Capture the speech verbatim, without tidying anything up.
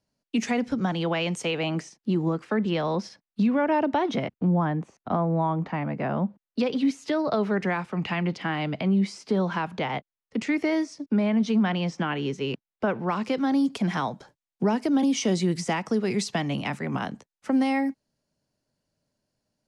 You try to put money away in savings. You look for deals. You wrote out a budget once a long time ago. Yet you still overdraft from time to time and you still have debt. The truth is, managing money is not easy, but Rocket Money can help. Rocket Money shows you exactly what you're spending every month. From there,